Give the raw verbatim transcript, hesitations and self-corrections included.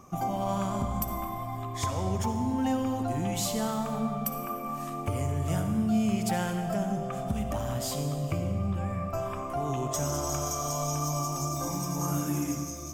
手中留余香，点亮一盏灯，会把心灵儿普照。